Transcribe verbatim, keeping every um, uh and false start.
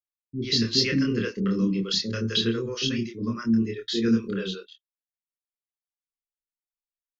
Llicenciat en Dret per la Universitat de Saragossa i diplomat en Direcció d'Empreses.